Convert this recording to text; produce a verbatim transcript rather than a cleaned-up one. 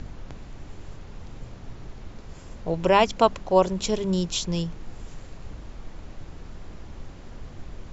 убрать попкорн черничный